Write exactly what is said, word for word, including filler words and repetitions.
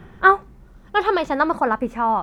เอ้าแล้วทำไมฉันต้องเป็นคนรับผิดชอบ